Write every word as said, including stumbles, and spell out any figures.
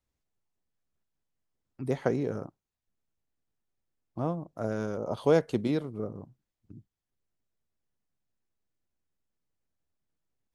دي حقيقة. اه آه، اخويا الكبير.